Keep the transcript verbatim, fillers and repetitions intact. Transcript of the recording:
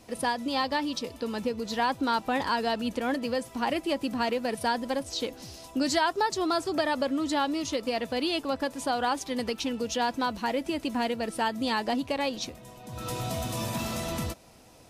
વરસાદની આગાહી છે તો મધ્ય ગુજરાતમાં પણ આગામી ત્રણ દિવસ ભારેથી અતિ ભારે વરસાદ વરસશે। ગુજરાતમાં ચોમાસું બરાબરનું જામ્યું છે ત્યારે ફરી એક વખત સૌરાષ્ટ્ર અને દક્ષિણ ગુજરાતમાં ભારેથી અતિ ભારે વરસાદની આગાહી કરાઈ છે।